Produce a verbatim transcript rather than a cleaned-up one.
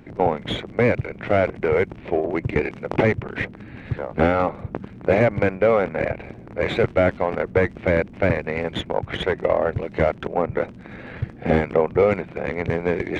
going to submit and try to do it before we get it in the papers. Yeah. Now, they haven't been doing that. They sit back on their big fat fanny and smoke a cigar and look out the window and don't do anything, and then they